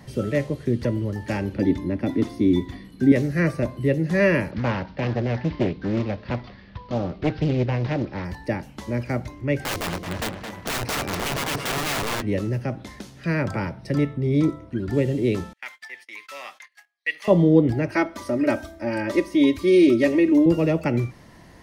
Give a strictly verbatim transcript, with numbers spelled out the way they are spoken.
ส่วนแรกก็คือจำนวนการผลิตนะครับ เอฟ ซี เหรียญห้าเหรียญห้าบาทกาญจนาภิเษกนี้แหละครับก็ เอฟ ซี บางท่านอาจจะนะครับไม่เคยเห็นนะครับเหรียญนะครับห้าบาทชนิดนี้อยู่ด้วยนั่นเองครับ เอฟ ซี ก็เป็นข้อมูลนะครับสำหรับอ่า เอฟ ซี ที่ยังไม่รู้ก็แล้วกัน